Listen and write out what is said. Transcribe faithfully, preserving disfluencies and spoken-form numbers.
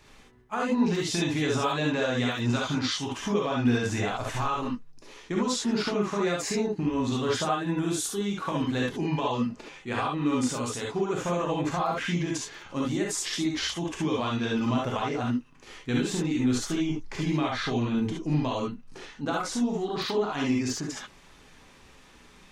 Eigentlich sind wir Saarländer ja in Sachen Strukturwandel sehr erfahren. Wir mussten schon vor Jahrzehnten unsere Stahlindustrie komplett umbauen. Wir haben uns aus der Kohleförderung verabschiedet und jetzt steht Strukturwandel Nummer drei an. Wir müssen die Industrie klimaschonend umbauen. Dazu wurde schon einiges getan.